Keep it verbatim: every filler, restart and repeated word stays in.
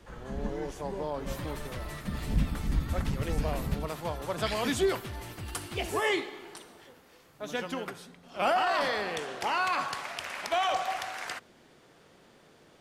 Oh, ça va, il se monte là. Ok, on, on, va, on va la voir, on va les avoir, on est sûr. Yes. Oui. Ah, j'ai le tour. Ah, ah, ah. Bravo.